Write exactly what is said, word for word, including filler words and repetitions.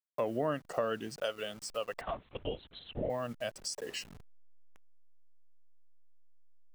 A warrant card is evidence of a constable's sworn attestation.